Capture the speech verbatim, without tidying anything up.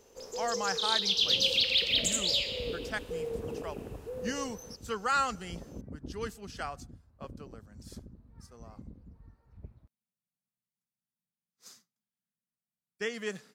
are my hiding place. You protect me from trouble. You surround me with joyful shouts of deliverance. Selah. David